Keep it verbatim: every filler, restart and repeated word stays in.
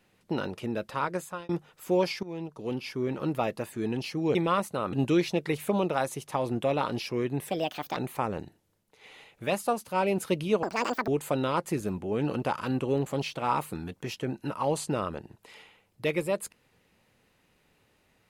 an Kindertagesheimen, Vorschulen, Grundschulen und weiterführenden Schulen. Die Maßnahmen durchschnittlich fünfunddreißigtausend Dollar an Schulden für Lehrkräfte anfallen. Westaustraliens Regierung plant ein Verbot von Nazisymbolen unter Androhung von Strafen mit bestimmten Ausnahmen. Der Gesetzgeber